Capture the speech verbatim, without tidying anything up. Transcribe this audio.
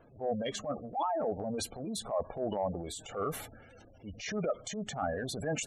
Bull Mix went wild when his police car pulled onto his turf. He chewed up two tires, eventually